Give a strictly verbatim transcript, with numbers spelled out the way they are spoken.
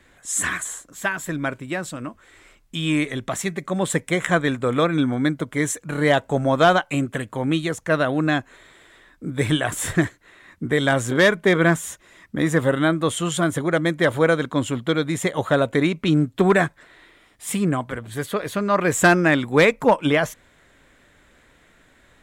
¡zas! ¡Zas! El martillazo, ¿no? Y el paciente cómo se queja del dolor en el momento que es reacomodada, entre comillas, cada una de las, de las vértebras. Me dice Fernando Susan, seguramente afuera del consultorio dice hojalatería y pintura. Sí, no, pero pues eso, eso no resana el hueco, le hace